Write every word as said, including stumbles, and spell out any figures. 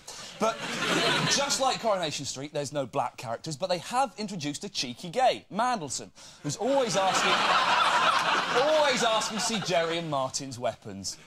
But just like Coronation Street, there's no black characters, but they have introduced a cheeky gay, Mandelson, who's always asking... always asking to see Jerry and Martin's weapons.